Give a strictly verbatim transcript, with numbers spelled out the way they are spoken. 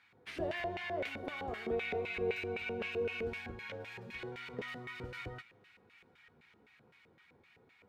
Say for me.